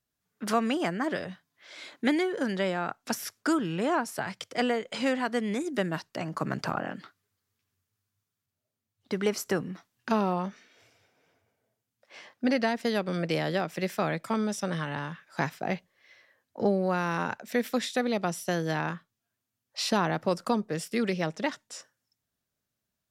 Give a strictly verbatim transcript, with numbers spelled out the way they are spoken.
Vad menar du? Men nu undrar jag, vad skulle jag ha sagt? Eller hur hade ni bemött den kommentaren? Du blev stum. Ja. Men det är därför jag jobbar med det jag gör. För det förekommer sådana här chefer. Och för det första vill jag bara säga, kära poddkompis, du gjorde helt rätt.